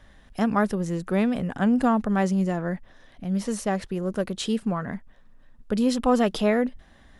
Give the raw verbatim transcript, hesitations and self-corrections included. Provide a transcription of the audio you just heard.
Aunt Martha was as grim and uncompromising as ever, and Missus Saxby looked like a chief mourner. But do you suppose I cared?